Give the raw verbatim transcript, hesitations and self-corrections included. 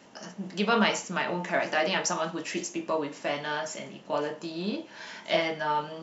given my my own character I think I'm someone who treats people with fairness and equality and um